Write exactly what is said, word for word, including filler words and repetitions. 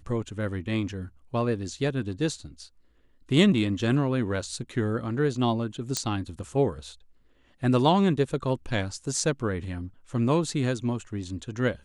approach of every danger, while it is yet at a distance, the Indian generally rests secure under his knowledge of the signs of the forest, and the long and difficult paths that separate him from those he has most reason to dread.